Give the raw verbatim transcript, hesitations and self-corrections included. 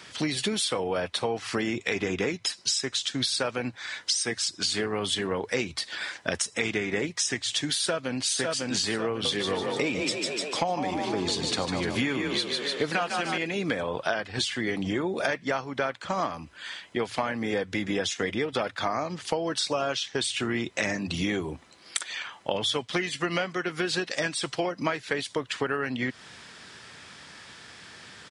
please do so at toll-free eight eight eight, six two seven, six zero zero eight. That's eight eight eight, six two seven, six zero zero eight. Call me, please, and tell me your views. If not, send me an email at historyandyou at yahoo dot com. You'll find me at bbsradio.com forward slash history and you. Also, please remember to visit and support my Facebook, Twitter, and YouTube.